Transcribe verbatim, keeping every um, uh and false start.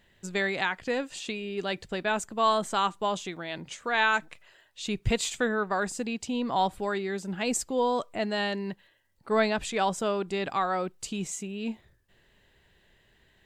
was very active. She liked to play basketball, softball. She ran track. She pitched for her varsity team all four years in high school. And then growing up, she also did R O T C.